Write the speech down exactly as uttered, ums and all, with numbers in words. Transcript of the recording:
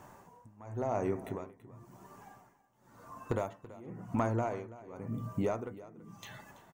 महिला आयोग के बारे में, राष्ट्रीय महिला आयोग के बारे में याद रखिए।